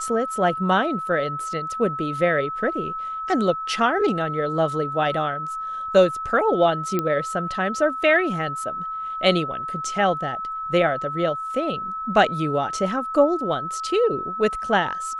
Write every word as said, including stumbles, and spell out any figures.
slits like mine, for instance, would be very pretty and look charming on your lovely white arms. Those pearl ones you wear sometimes are very handsome. Anyone could tell that they are the real thing. But you ought to have gold ones, too, with clasps.